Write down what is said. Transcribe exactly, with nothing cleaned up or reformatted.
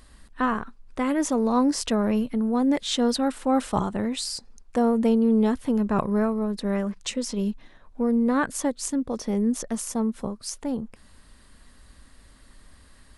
Ah, that is a long story, and one that shows our forefathers, though they knew nothing about railroads or electricity, were not such simpletons as some folks think.